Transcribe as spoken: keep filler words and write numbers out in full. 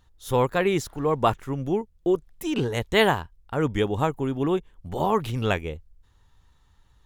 চৰকাৰী স্কুলৰ বাথৰুমবোৰ অতি লেতেৰা আৰু ব্যৱহাৰ কৰিবলৈ বৰ ঘিণ লাগে।